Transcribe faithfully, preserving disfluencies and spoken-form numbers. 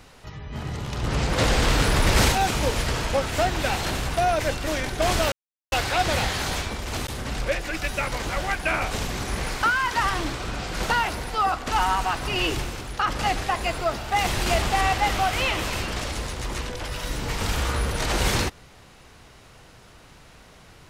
¡Cortadla! ¡Va a destruir toda la cámara! ¡Eso intentamos! ¡Aguanta! ¡Adam! ¡Esto acaba aquí! ¡Acepta que tu especie debe morir!